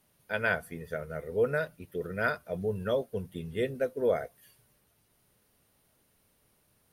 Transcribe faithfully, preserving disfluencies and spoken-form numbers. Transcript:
Anà fins a Narbona i tornà amb un nou contingent de croats.